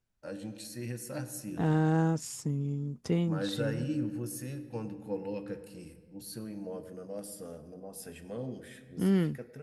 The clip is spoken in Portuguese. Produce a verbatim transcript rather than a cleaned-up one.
a gente ser ressarcido. Ah, sim, Mas entendi. aí você, quando coloca aqui o seu imóvel na nossa, nas nossas mãos, você Hum. fica